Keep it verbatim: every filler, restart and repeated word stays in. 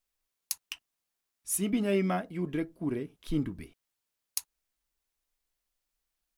Simbi nyaima yudre kure kindu be?